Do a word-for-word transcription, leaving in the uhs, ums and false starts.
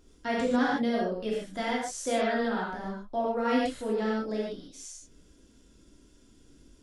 I do not know if that's serenata or right for young ladies.